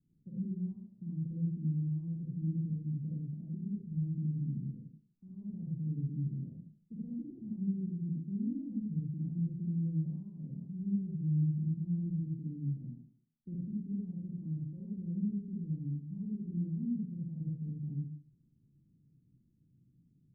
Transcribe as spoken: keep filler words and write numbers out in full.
but he lacked confidence in the knowledge or communication skills of his parenting community. I've got a solution for you. The Focus Academy gives you the training and education to understand the why behind those wins and how you're receiving from it. They teach you how to perform a full brain-based exam, how to go beyond just the subtle symptoms,